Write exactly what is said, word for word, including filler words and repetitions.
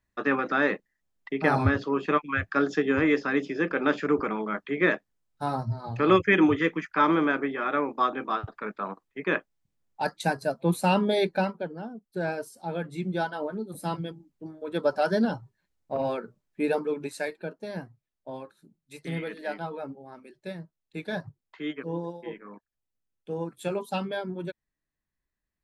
बातें बताए। ठीक है, अब हाँ मैं सोच रहा हूँ मैं कल से जो है ये सारी चीजें करना शुरू करूंगा। ठीक है। हाँ हाँ चलो हाँ। फिर, मुझे कुछ काम है, मैं अभी जा रहा हूँ, बाद में बात करता हूँ। ठीक है। अच्छा अच्छा, तो शाम में एक काम करना, तो अगर जिम जाना हुआ ना तो शाम में तुम मुझे बता देना, और फिर हम लोग डिसाइड करते हैं, और जितने ठीक है, बजे ठीक। जाना होगा हम वहाँ मिलते हैं। ठीक है। ठीक है। तो ठीक है। तो चलो शाम में आप मुझे